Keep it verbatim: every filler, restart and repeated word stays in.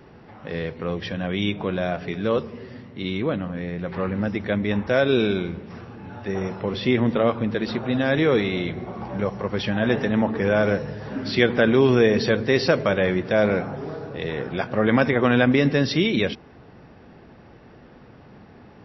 eh, producción avícola, feedlot, y bueno, eh, la problemática ambiental de por sí es un trabajo interdisciplinario y los profesionales tenemos que dar cierta luz de certeza para evitar eh, las problemáticas con el ambiente en sí y